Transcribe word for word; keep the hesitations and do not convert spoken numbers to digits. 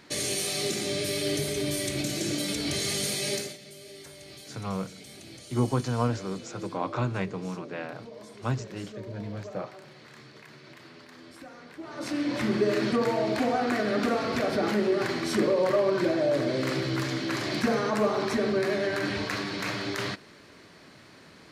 その居心地の悪さとか分かんないと思うので、マジで行きたくなりました。